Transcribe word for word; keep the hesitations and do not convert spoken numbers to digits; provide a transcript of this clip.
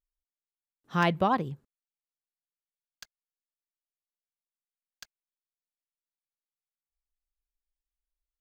Hide body.